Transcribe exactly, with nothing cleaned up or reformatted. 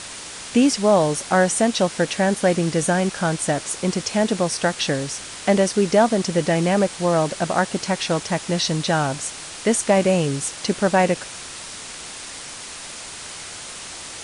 These roles are essential for translating design concepts into tangible structures, and as we delve into the dynamic world of architectural technician jobs, this guide aims to provide a